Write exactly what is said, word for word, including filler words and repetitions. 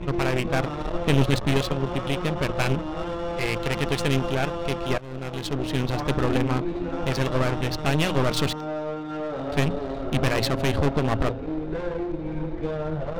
para evitar que els despidos se multipliquen. Per tant, eh, crec que tots tenim clar que qui ha de donar les solucions a aquest problema és el govern d'Espanya, el govern social, i per això Feijóo com a prop.